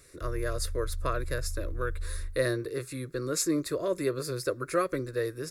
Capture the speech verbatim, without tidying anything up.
on the Outsports Podcast Network. And if you've been listening to all the episodes that we're dropping today, this